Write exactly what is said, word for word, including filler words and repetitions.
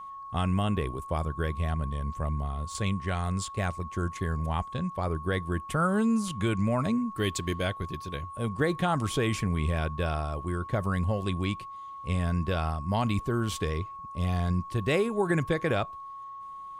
on Monday with Father Greg Hammond in from uh, Saint John's Catholic Church here in Wahpeton. Father Greg returns. Good morning. Great to be back with you today. A great conversation we had. Uh, we were covering Holy Week and uh, Maundy Thursday, and today we're going to pick it up